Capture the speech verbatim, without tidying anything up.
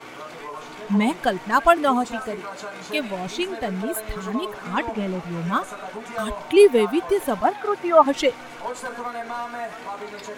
મેં કલ્પના પણ નહોતી કરી કે વોશિંગ્ટનની સ્થાનિક આર્ટ ગેલેરીઓમાં આટલી વૈવિધ્યસભર કૃતિઓ હશે.